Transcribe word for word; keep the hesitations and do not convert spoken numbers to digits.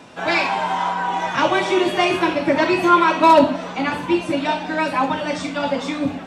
Wait, I want you to say something, because every time I go and I speak to young girls, I want to let you know that you